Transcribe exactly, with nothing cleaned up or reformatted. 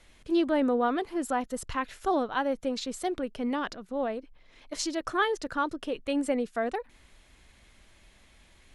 Can you blame a woman whose life is packed full of other things she simply cannot avoid if she declines to complicate things any further?